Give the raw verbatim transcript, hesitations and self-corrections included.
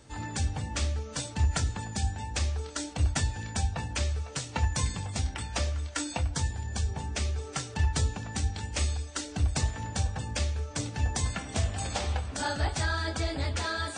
भवता जनता